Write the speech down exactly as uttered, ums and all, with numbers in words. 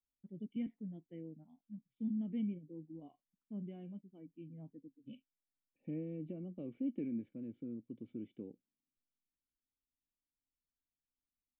届けやすくなったような、なんかそんな便利な道具はたくさん出会います、最近になって特に。へえ、じゃあなんか増えてるんですかね、そういうことする人。